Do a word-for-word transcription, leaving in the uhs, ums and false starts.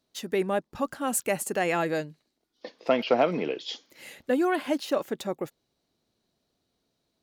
To be my podcast guest today, Ivan. Thanks for having me, Liz. Now, you're a headshot photographer.